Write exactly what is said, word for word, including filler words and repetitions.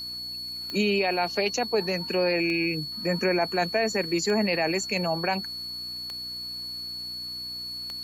Y a la fecha, pues dentro del dentro de la planta de servicios generales que nombran